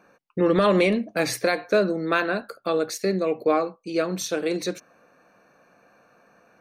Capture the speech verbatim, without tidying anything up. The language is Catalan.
Normalment es tracta d'un mànec a l'extrem del qual hi ha uns serrells absoluts.